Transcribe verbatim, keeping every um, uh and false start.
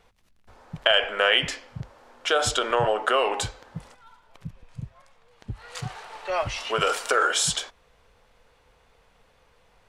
At night? Just a normal goat. Oh, shit. With a thirst.